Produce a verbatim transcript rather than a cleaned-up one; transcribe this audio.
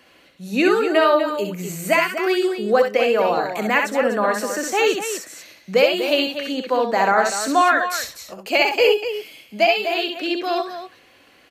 You know exactly what they are, and that's what a narcissist hates. They hate people that are smart, okay? They hate people